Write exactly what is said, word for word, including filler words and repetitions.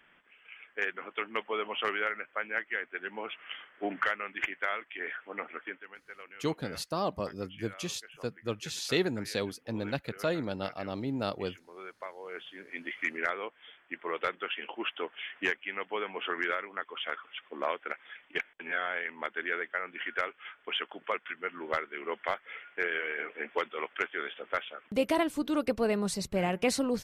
Eh, nosotros no podemos olvidar en España que tenemos un canon digital que, bueno, recientemente la Unión Joke at the start, but they're, they're just they're, they're just saving themselves in the nick of time, and I, and I mean that with. El modo de pago es indiscriminado y por lo tanto es injusto. Y aquí no podemos olvidar una cosa con la otra. Y España en materia de canon digital pues ocupa el primer lugar de Europa eh, en cuanto a los precios de esta tasa. De cara al futuro, ¿qué podemos esperar? ¿Qué soluciones